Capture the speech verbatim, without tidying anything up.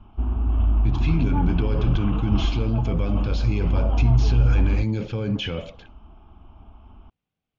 Mit vielen bedeutenden Künstlern verband das Ehepaar Tietze eine enge Freundschaft.